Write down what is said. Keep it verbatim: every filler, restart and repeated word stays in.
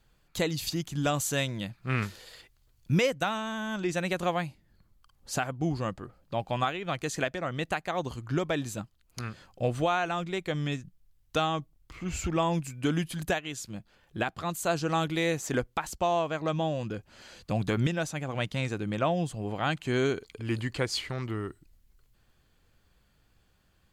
qualifiés qui l'enseignent. Mm. Mais dans les années quatre-vingts, ça bouge un peu. Donc, on arrive dans ce qu'il appelle un métacadre globalisant. Mm. On voit l'anglais comme étant plus sous l'angle de l'utilitarisme. L'apprentissage de l'anglais, c'est le passeport vers le monde. Donc, de dix-neuf cent quatre-vingt-quinze à deux mille onze, on voit vraiment que... L'éducation de...